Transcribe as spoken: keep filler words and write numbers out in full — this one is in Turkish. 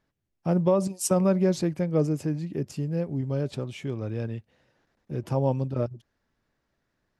Hani bazı insanlar gerçekten gazetecilik etiğine uymaya çalışıyorlar. Yani e, tamamı da